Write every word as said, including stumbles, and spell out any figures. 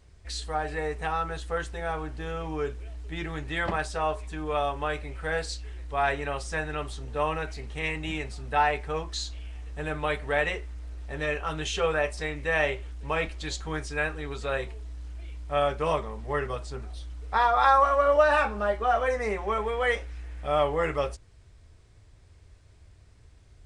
Isaiah Thomas. First thing I would do would be to endear myself to uh, Mike and Chris by, you know, sending them some donuts and candy and some Diet Cokes. And then Mike read it. And then on the show that same day, Mike just coincidentally was like, uh, dog, I'm worried about Simmons. Oh, oh, what, what happened, Mike? What, what do you mean? What, what, what, uh, worried about